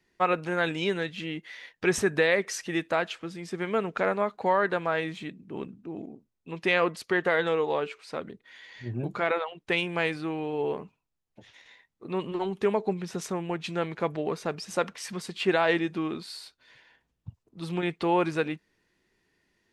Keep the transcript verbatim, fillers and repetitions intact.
adrenalina, de Precedex que ele tá, tipo assim, você vê, mano, o cara não acorda mais de, do, do... Não tem o despertar neurológico, sabe? O Uhum. cara não tem mais o... Não, não tem uma compensação hemodinâmica boa, sabe? Você sabe que se você tirar ele dos, dos monitores ali,